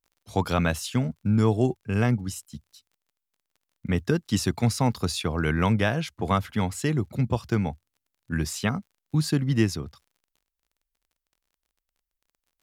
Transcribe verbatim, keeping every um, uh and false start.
Programmation neuro-linguistique. Méthode qui se concentre sur le langage pour influencer le comportement, le sien ou celui des autres.